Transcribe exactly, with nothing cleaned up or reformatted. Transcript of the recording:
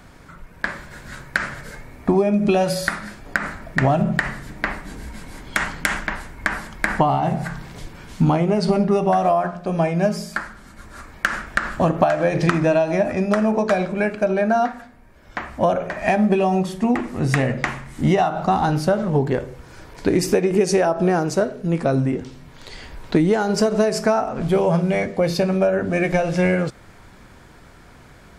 To M plus one pi minus one two the power आठ तो minus और pi by three इधर आ गया। इन दोनों को कैलकुलेट कर लेना आप और m बिलोंग्स टू z, ये आपका आंसर हो गया। तो इस तरीके से आपने आंसर निकाल दिया। तो ये आंसर था इसका, जो हमने क्वेश्चन नंबर मेरे ख्याल से